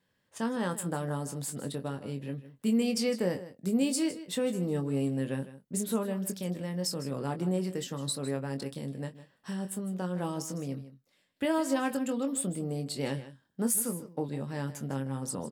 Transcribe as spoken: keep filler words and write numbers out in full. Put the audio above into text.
Sen hayatından razı mısın acaba Evrim? Dinleyiciye de, dinleyici şöyle dinliyor bu yayınları. Bizim sorularımızı kendilerine soruyorlar. Dinleyici de şu an soruyor bence kendine. Hayatımdan razı mıyım? Biraz yardımcı olur musun dinleyiciye? Nasıl oluyor hayatından razı olmak?